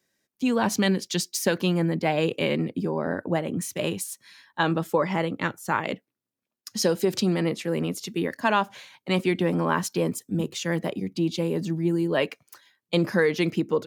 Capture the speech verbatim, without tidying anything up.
few last minutes just soaking in the day in your wedding space um, before heading outside. So fifteen minutes really needs to be your cutoff. And if you're doing a last dance, make sure that your D J is really like encouraging people